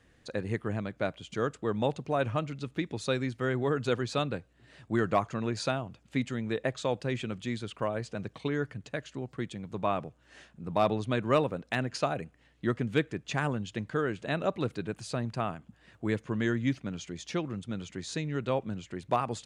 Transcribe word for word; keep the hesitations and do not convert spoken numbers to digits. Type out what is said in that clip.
at Hickory Hammock Baptist Church, where multiplied hundreds of people say these very words every Sunday. We are doctrinally sound, featuring the exaltation of Jesus Christ and the clear contextual preaching of the Bible. And the Bible is made relevant and exciting. You're convicted, challenged, encouraged, and uplifted at the same time. We have premier youth ministries, children's ministries, senior adult ministries, Bible